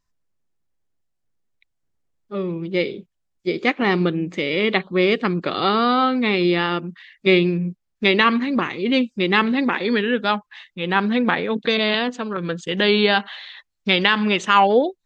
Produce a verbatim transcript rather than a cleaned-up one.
Ừ, vậy vậy chắc là mình sẽ đặt vé tầm cỡ ngày à, ngày ngày năm tháng bảy đi, ngày năm tháng bảy mình nói được không? Ngày năm tháng bảy ok á, xong rồi mình sẽ đi à, ngày năm ngày sáu